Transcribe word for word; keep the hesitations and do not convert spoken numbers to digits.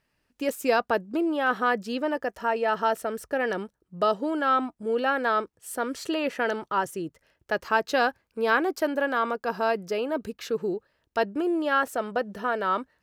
इत्यस्य पद्मिन्याः जीवनकथायाः संस्करणं बहूनां मूलानां संश्लेषणम् आसीत्, तथा च ज्ञानचन्द्र नामकः जैनभिक्षुः पद्मिन्या सम्बद्धानां